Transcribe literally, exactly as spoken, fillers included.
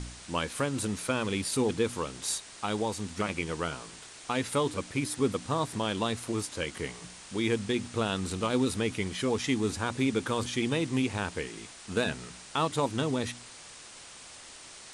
My friends and family saw a difference. I wasn't dragging around. I felt at peace with the path my life was taking. We had big plans and I was making sure she was happy because she made me happy. Then, out of nowhere,